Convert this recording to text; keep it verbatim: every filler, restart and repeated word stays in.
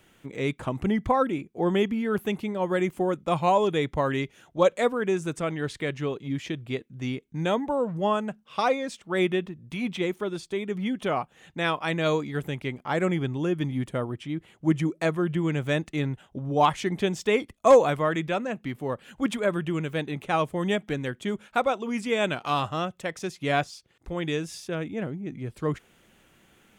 a company party, or maybe you're thinking already for the holiday party. Whatever it is that's on your schedule, you should get the number one highest rated D J for the state of Utah. Now, I know you're thinking, I don't even live in Utah, Richie. Would you ever do an event in Washington State? Oh, I've already done that before. Would you ever do an event in California? Been there too. How about Louisiana? Uh-huh. Texas? Yes. Point is, uh, you know, you, you throw